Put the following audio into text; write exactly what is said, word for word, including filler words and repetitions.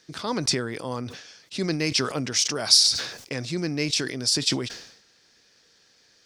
commentary on human nature under stress and human nature in a situation